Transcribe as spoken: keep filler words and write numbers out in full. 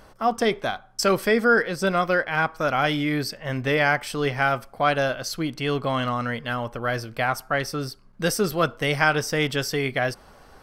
I'll take that. So Favor is another app that I use, and they actually have quite a, a sweet deal going on right now with the rise of gas prices. This is what they had to say, just so you guys